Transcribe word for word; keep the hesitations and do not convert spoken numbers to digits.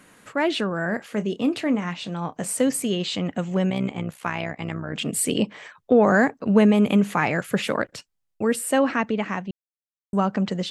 treasurer for the International Association of Women in Fire and Emergency, or Women in Fire for short. We're so happy to have you. Welcome to the show.